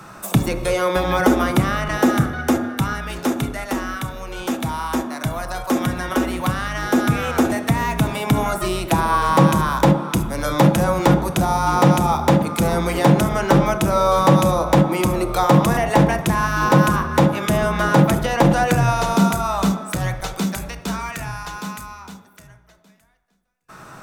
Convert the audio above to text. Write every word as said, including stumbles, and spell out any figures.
Dice que yo me muero mañana. Pa' mí tú fuiste la única. Te revuelto fumando marihuana. Y no te traigo mi música. Me enamoré de una puta. Y créeme, ya no me enamoró. Mi única amor es la plata. Y me ama pachero solo. Ser el capitán de tabla.